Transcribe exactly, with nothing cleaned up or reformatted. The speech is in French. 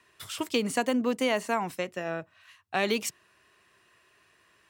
Je trouve qu'il y a une certaine beauté à ça, en fait. Euh, Alex